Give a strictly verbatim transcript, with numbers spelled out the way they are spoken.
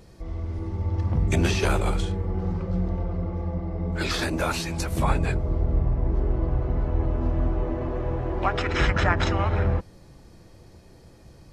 In the shadows. He'll send us in to find them. one two six actual.